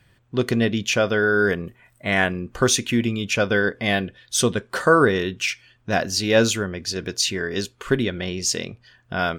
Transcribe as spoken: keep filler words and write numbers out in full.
looking at each other and and persecuting each other. And so the courage that Zeezrom exhibits here is pretty amazing. Um,